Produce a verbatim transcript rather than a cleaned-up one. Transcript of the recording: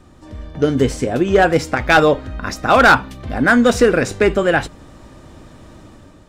donde se había destacado hasta ahora, ganándose el respeto de las